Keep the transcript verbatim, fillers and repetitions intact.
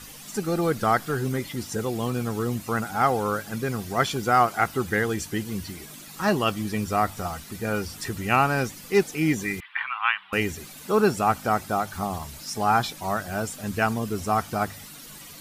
It's to go to a doctor who makes you sit alone in a room for an hour and then rushes out after barely speaking to you. I love using ZocDoc because, to be honest, it's easy and I'm lazy. Go to ZocDoc dot com slash R S and download the ZocDoc